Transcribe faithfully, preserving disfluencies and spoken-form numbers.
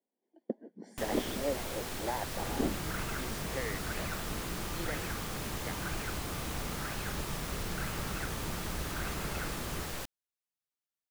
Sa chair éclatante, visqueuse,